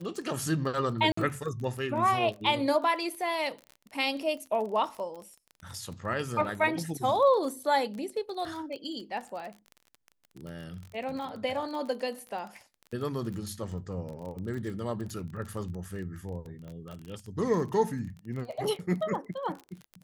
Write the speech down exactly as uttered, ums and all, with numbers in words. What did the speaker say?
I don't think I've seen melon in and, the breakfast buffet right. before. And nobody said pancakes or waffles. That's surprising. Or like French waffles. toast. Like, these people don't know how to eat. That's why. Man. They don't know They don't know the good stuff. They don't know the good stuff at all. Or maybe they've never been to a breakfast buffet before, you know. That just, oh, coffee, you know.